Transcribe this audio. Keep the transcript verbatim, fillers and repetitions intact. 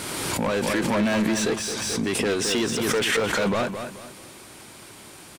Why three point nine V six? Because he is the first truck I bought.